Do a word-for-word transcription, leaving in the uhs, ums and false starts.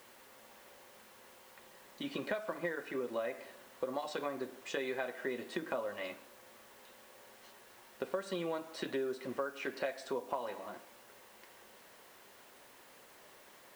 You can cut from here if you would like, but I'm also going to show you how to create a two-color name. The first thing you want to do is convert your text to a polyline.